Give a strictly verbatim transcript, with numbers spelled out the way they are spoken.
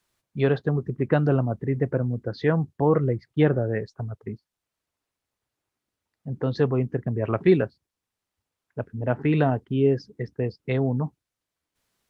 Y ahora estoy multiplicando la matriz de permutación por la izquierda de esta matriz. Entonces voy a intercambiar las filas. La primera fila aquí es, este es E uno.